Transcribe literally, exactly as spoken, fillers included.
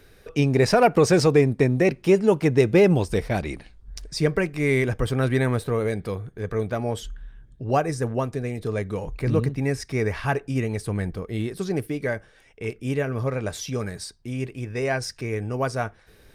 ingresar al proceso de entender qué es lo que debemos dejar ir. Siempre que las personas vienen a nuestro evento, le preguntamos, what is the one thing they need to let go? ¿Qué es uh-huh. lo que tienes que dejar ir en este momento? Y eso significa eh, ir a lo mejor relaciones, ir ideas que no vas a